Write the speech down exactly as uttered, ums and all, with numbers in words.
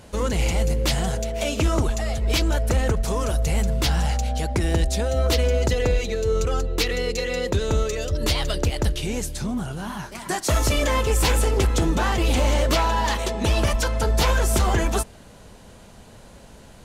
해냈나 에유 입맛대로 풀어대는 말 야 그저 이리저리 You don't get it get it do you Never get the keys to my lock 더 참신하게 상상력 좀 발휘해봐 네가 쫓던 토르소를